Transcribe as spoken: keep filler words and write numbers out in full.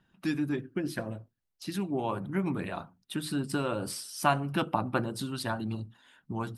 对对对，混淆了。其实我认为啊，就是这三个版本的蜘蛛侠里面，我